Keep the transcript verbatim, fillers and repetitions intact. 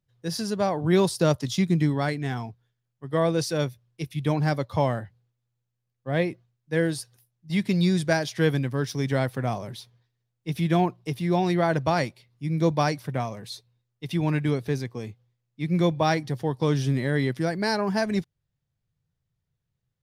This is about real stuff that you can do right now, regardless of if you don't have a car, right? There's, you can use Batch Driven to virtually drive for dollars. If you don't, if you only ride a bike, you can go bike for dollars. If you want to do it physically, you can go bike to foreclosures in the area. If you're like, man, I don't have any